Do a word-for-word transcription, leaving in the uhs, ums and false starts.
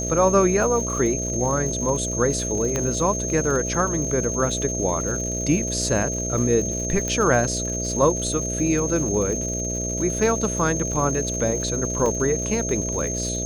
But although Yellow Creek winds most gracefully and is altogether a charming bit of rustic water, deep set amid picturesque slopes of field and wood, we fail to find upon its banks an appropriate camping place.